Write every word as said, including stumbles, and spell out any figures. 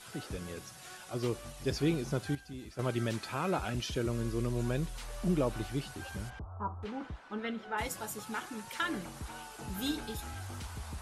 mache ich denn jetzt? Also deswegen ist natürlich die, ich sag mal, die mentale Einstellung in so einem Moment unglaublich wichtig. Ne? Absolut. Und wenn ich weiß, was ich machen kann, wie ich